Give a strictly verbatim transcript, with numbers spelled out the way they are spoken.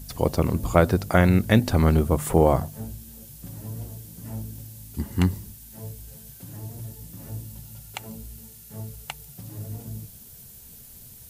Spartan und bereitet ein Enter-Manöver vor. Mhm.